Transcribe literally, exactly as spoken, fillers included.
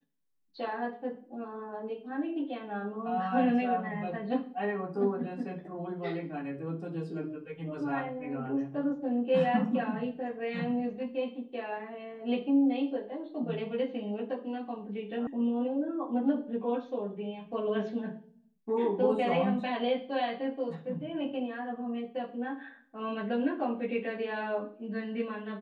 चाहत का अ, दिखाने की क्या नाम है उनका, हाँ उन्होंने अच्छा बनाया बस। था जो। अरे वो तो जैसे ट्रोल वाले गाने थे, वो तो जैसे लगता था कि मजाक में गा रहे हैं उसका ना। तो सुन के यार क्या ही कर रहे हैं, म्यूजिक है कि क्या है, लेकिन नहीं पता है उसको बड़े बड़े सिंगर्स अपना कॉम्पिटिटर उन्होंने ना मतलब रिकॉर्ड तोड़ दिए हैं फॉलोअर्स में। वो तो वो वो कह रहे हैं हम सॉन्ग। पहले इसको ऐसे सोचते थे, लेकिन यार अब हमें इससे अपना अ, मतलब ना कॉम्पिटिटर या द्वंदी मानना